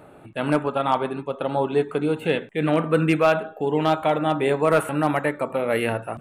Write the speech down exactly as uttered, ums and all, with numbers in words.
તેમણે પોતાના આવેદનપત્રમાં ઉલ્લેખ કર્યો છે કે નોટબંધી બાદ કોરોના કાળના બે વર્ષ તેમના માટે કપરા રહ્યા હતા.